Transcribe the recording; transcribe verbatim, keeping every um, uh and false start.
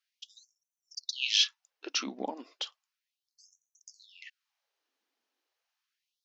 that you want.